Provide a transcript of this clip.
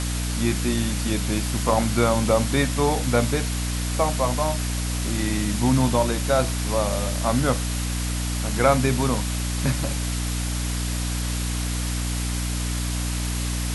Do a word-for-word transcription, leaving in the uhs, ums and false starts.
qui était, qui était sous forme d'un, d'un béton, d'un béton, pardon, et Bruno dans les cases, tu vois, un mur, un grande Bruno.